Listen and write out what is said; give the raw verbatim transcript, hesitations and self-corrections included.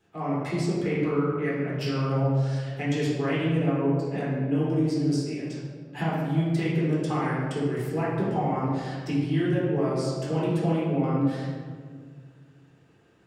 on a piece of paper in a journal and just writing it out, and nobody's going to see it? Have you taken the time to reflect upon the year that was twenty twenty-one